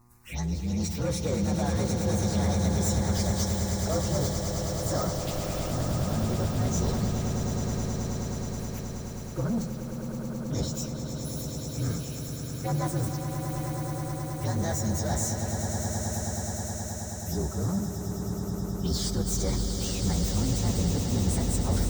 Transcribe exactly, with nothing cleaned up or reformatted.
Ja nicht mir nicht vorstellen, aber also was ich halt ein bisschen abschätze. Okay, so. Wollen wir doch mal sehen. Und? Nichts. Hm. Dann lass uns. Dann lass uns was. Suko? Ich stutzte. Mein Freund hatte mitten im Satz auf